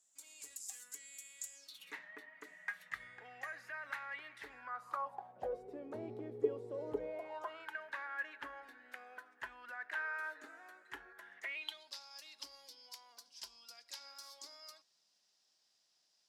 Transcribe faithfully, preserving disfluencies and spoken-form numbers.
Was I lying to myself just to make it feel so real? Ain't nobody gonna love you like I love you. Ain't nobody gonna want you like I want.